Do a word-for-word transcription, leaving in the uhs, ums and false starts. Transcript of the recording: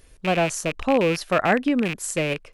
Let us suppose, for argument's sake,